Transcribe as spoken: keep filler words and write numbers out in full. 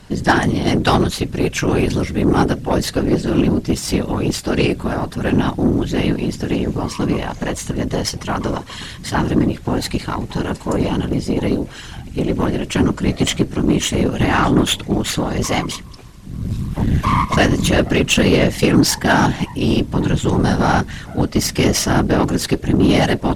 Izdanje donosi priču o izložbi Mlada Poljska, vizualni utisci o istoriji, koja je otvorena u Muzeju istorije Jugoslavije, a predstavlja deset radova savremenih poljskih autora koji analiziraju, ili bolje rečeno kritički promišljaju realnost u svojoj zemlji. Sljedeća priča je filmska i podrazumeva utiske sa beogradske premijere